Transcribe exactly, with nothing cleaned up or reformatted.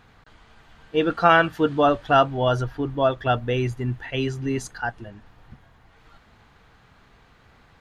Abercorn Football Club was a football club based in Paisley, Scotland.